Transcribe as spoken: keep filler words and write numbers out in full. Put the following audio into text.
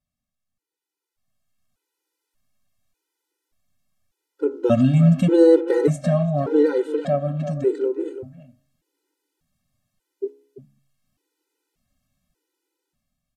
तो बर्लिन के मैं पेरिस जाऊँ, वहाँ पे आईफिल टावर भी तो देख लोगे।